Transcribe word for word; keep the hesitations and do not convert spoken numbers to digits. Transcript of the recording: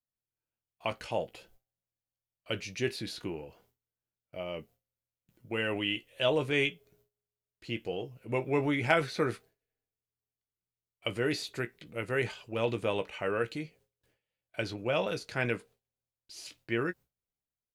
a cult, a jiu-jitsu school, uh, where we elevate people, where we have sort of a very strict, a very well-developed hierarchy, as well as kind of spirit